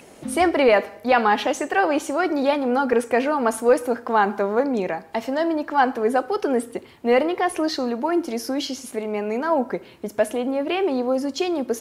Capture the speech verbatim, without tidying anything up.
Всем привет! Я Маша Осетрова, и сегодня я немного расскажу вам о свойствах квантового мира. О феномене квантовой запутанности наверняка слышал любой интересующийся современной наукой, ведь в последнее время его изучению посвящено